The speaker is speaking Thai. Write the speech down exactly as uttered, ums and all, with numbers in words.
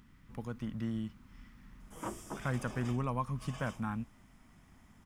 ปกติดีใครจะไปรู้หรอว่าเขาคิดแบบนั้น